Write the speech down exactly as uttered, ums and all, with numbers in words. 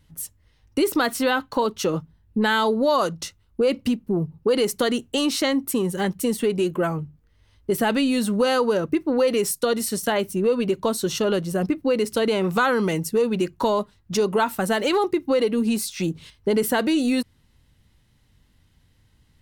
This material culture na word wey people wey dey study ancient things and things wey dey ground. They sabi use well well. People wey dey study society wey we dey call sociologists, and people wey dey study environment wey we dey call geographers, and even people wey dey do history, then they sabi use